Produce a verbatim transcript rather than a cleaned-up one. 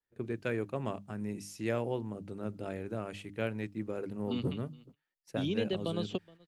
bir detay yok ama hani siyah olmadığına dair de aşikar net ibarelerin Hı hı. olduğunu sen de Yine de az bana önce sor